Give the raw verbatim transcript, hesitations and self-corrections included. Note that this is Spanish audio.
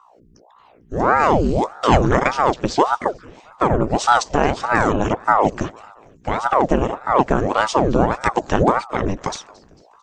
Una raza específica. Pero lo que es esto es de la República. Precisamente la República vendría siendo la capital de los planetas.